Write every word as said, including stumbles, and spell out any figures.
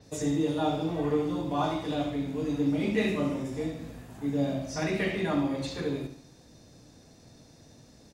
செய்து எல்லாருக்கும் ஒரு இதுவும் பாதிக்கலை அப்படிங்கும்போது இதை மெயின்டைன் பண்ணுறதுக்கு இதை சரி கட்டி நாம் வச்சுக்கிறது